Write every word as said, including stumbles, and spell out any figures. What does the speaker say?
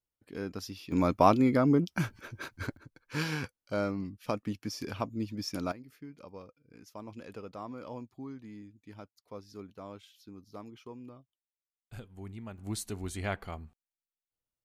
äh, dass ich mal baden gegangen bin. ähm, fand mich bisschen, hab mich ein bisschen allein gefühlt, aber es war noch eine ältere Dame auch im Pool, die, die hat quasi solidarisch, sind wir zusammengeschwommen da. Wo niemand wusste, wo sie herkam.